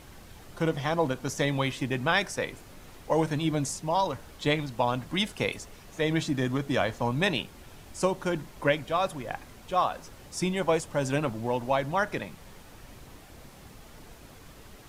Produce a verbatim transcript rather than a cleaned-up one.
could have handled it the same way she did MagSafe, or with an even smaller James Bond briefcase, same as she did with the iPhone Mini. So could Greg Joswiak, Jaws, Senior Vice President of Worldwide Marketing.